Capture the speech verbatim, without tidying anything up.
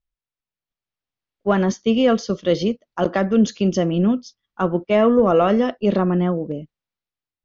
Quan estigui el sofregit, al cap d'uns quinze minuts, aboqueu-lo a l'olla i remeneu-ho bé.